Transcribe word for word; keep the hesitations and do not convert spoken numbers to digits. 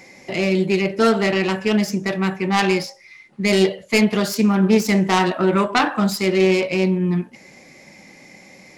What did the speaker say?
el director de Relaciones Internacionales del Centro Simon Wiesenthal Europa, con sede en